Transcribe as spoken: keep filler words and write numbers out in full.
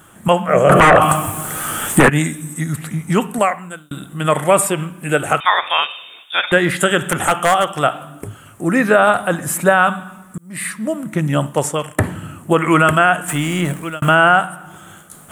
موضوع يعني يطلع من من الرسم إلى الحقيقة، لا يشتغل في الحقائق لا. ولذا الإسلام مش ممكن ينتصر، والعلماء فيه علماء